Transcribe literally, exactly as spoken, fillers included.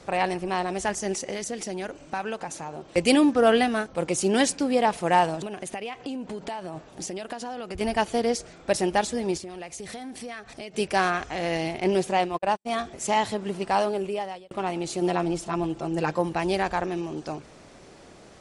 real encima de la mesa es el señor Pablo Casado, que tiene un problema porque si no estuviera aforado, bueno, estaría imputado. El señor Casado lo que tiene que hacer es presentar su dimisión. La exigencia ética eh, en nuestra democracia se ha ejemplificado en el día de ayer con la dimisión de la ministra Montón, de la compañera Carmen Montón.